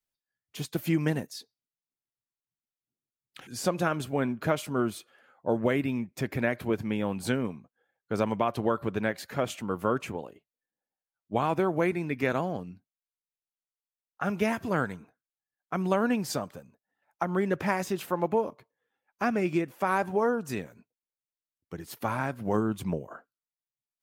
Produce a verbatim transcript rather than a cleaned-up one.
Just a few minutes. Sometimes when customers are waiting to connect with me on Zoom, because I'm about to work with the next customer virtually, while they're waiting to get on, I'm gap learning. I'm learning something. I'm reading a passage from a book. I may get five words in, but it's five words more.